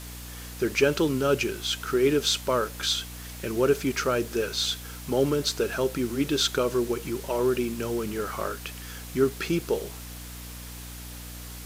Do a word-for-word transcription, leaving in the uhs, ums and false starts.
They're gentle nudges, creative sparks, and what if you tried this? Moments that help you rediscover what you already know in your heart. Your people